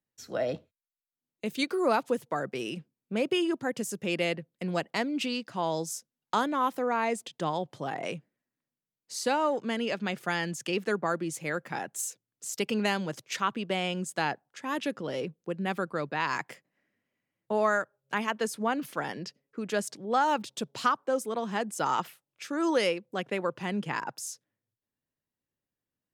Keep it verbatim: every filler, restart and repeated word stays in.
this way. If you grew up with Barbie, maybe you participated in what M G calls unauthorized doll play. So many of my friends gave their Barbies haircuts, sticking them with choppy bangs that, tragically, would never grow back. Or I had this one friend who just loved to pop those little heads off, truly like they were pen caps.